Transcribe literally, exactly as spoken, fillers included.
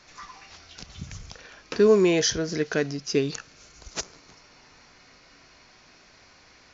ты умеешь развлекать детей